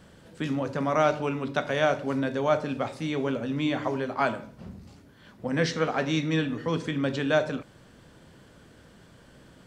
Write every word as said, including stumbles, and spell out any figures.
في المؤتمرات والملتقيات والندوات البحثية والعلمية حول العالم، ونشر العديد من البحوث في المجلات